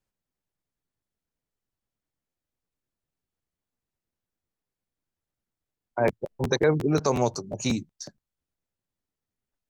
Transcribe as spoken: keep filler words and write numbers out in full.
انت كده بتقول لي طماطم اكيد.